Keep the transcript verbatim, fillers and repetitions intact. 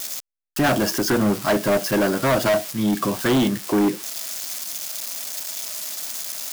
Teadlaste sõnul aitavad sellele kaasa nii kofeiin kui